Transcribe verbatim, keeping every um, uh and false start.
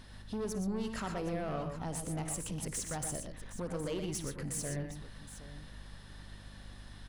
He was muy caballero, as the Mexicans express it, where the ladies were concerned.